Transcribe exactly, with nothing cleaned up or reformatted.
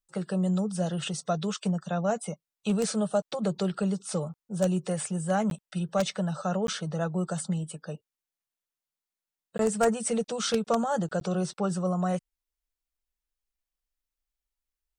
несколько минут зарывшись в подушки на кровати и высунув оттуда только лицо, залитое слезами, перепачкано хорошей дорогой косметикой. Производители туши и помады, которые использовала моя